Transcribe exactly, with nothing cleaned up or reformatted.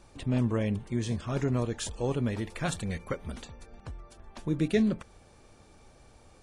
membrane using Hydronautics automated casting equipment. We begin the